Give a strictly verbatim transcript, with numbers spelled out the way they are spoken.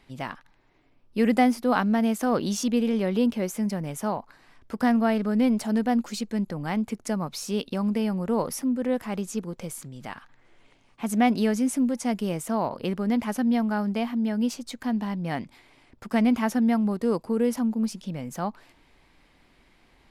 있습니다. 요르단 수도 암만에서 이십일 일 열린 결승전에서 북한과 일본은 전후반 구십 분 동안 득점 없이 영 대 영으로 승부를 가리지 못했습니다. 하지만 이어진 승부차기에서 일본은 다섯 명 가운데 한 명이 실축한 반면 북한은 다섯 명 모두 골을 성공시키면서